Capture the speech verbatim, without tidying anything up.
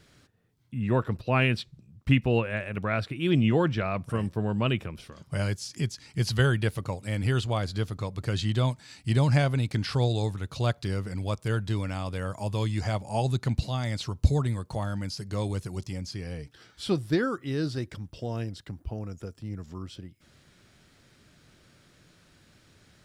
your compliance people at Nebraska, even your job from, right. from where money comes from? Well, it's it's it's very difficult, and here's why it's difficult, because you don't you don't have any control over the collective and what they're doing out there, although you have all the compliance reporting requirements that go with it with the N C double A. So there is a compliance component that the university